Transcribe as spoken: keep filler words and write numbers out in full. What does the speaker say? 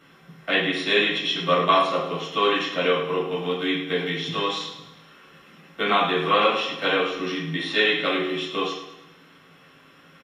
ai bisericii și bărbați apostolici care au propovăduit pe Hristos în adevăr și care au slujit Biserica lui Hristos